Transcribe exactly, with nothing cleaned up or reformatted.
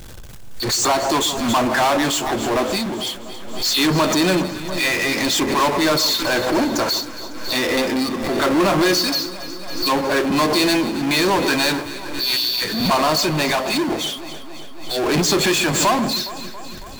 extractos bancarios corporativos. Si ellos mantienen eh, en sus propias eh, cuentas, eh, eh, porque algunas veces no, eh, no tienen miedo a tener eh, balances negativos o insufficient funds.